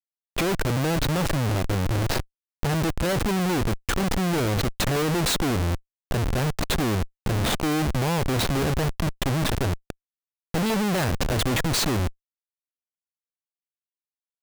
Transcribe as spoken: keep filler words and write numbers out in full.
Jacob learnt nothing by this, and it therefore knew that twenty years of terrible schooling, and that too, in a school marvellously adapted to his faith. And even that, as we shall see,